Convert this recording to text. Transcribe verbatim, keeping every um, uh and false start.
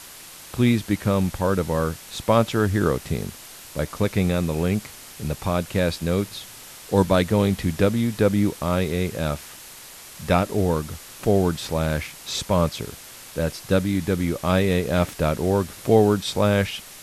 Please become part of our Sponsor a Hero team by clicking on the link in the podcast notes or by going to wwiaf.org forward slash sponsor. That's wwiaf.org forward slash